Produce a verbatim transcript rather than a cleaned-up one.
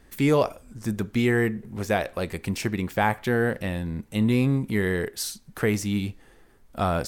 feel did the beard, was that like a contributing factor in ending your crazy uh,